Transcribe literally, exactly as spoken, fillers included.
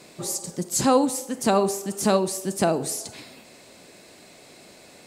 The toast, the toast, the toast, the toast.